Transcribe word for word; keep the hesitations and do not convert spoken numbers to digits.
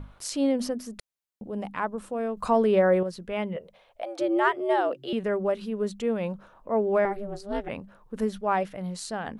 seen him since the time when the Aberfoyle colliery was abandoned, and did not know either what he was doing or where he was living with his wife and his son.